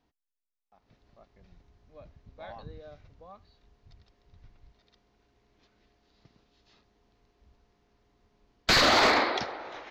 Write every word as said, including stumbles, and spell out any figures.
Fucking what? Back of the uh, box?